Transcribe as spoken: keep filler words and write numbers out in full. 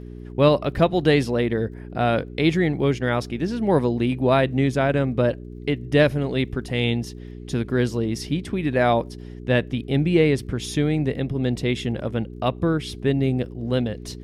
Well, a couple days later, uh, Adrian Wojnarowski, this is more of a league-wide news item, but it definitely pertains to the Grizzlies. He tweeted out that the N B A is pursuing the implementation of an upper spending limit